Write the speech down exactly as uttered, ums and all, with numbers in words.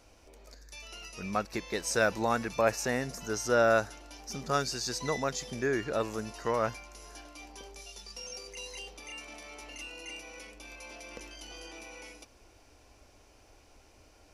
When Mudkip gets uh, blinded by sand, there's uh, sometimes there's just not much you can do other than cry.